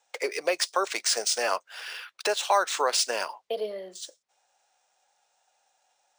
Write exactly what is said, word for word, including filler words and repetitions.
It, it makes perfect sense now. But that's hard for us now. It is.